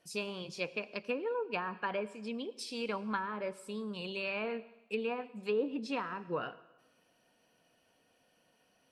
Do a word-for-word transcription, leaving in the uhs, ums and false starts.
Gente, aque- aquele lugar parece de mentira, o mar assim, ele é, ele é verde água.